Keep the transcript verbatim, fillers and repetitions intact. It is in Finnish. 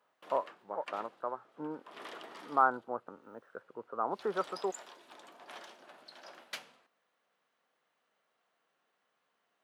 Oh, vastaanottava. Mm, mä en muista, miksi sitä kutsutaan, mutta siis jos se tuu